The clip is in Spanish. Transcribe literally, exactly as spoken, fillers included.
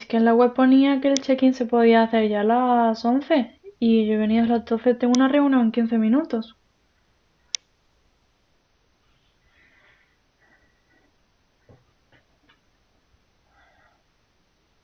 Es que en la web ponía que el check-in se podía hacer ya a las once y yo he venido a las doce, tengo una reunión en quince minutos.